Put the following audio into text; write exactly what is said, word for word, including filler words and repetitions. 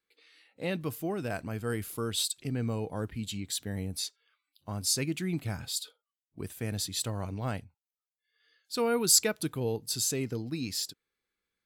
And before that, my very first M M O R P G experience on Sega Dreamcast with Phantasy Star Online. So I was skeptical, to say the least.